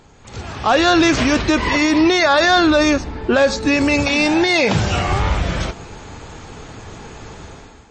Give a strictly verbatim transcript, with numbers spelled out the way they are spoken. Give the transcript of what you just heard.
Ayo live YouTube ini, ayo live live streaming ini.